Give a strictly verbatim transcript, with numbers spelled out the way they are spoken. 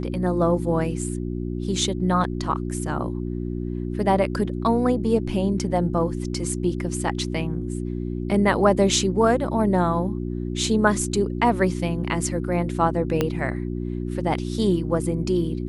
in a low voice he should not talk so, for that it could only be a pain to them both to speak of such things, and that whether she would or no, she must do everything as her grandfather bade her, for that he was indeed